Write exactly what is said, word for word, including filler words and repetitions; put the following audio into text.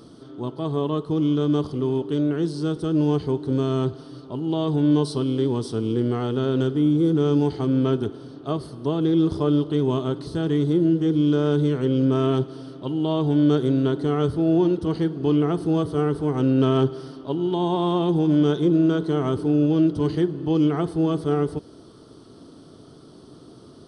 وقهر كل مخلوق عزة وحكما. اللهم صل وسلم على نبينا محمد أفضل الخلق وأكثرهم بالله علما. اللهم إنك عفو تحب العفو فاعف عنا. اللهم إنك عفو تحب العفو فاعف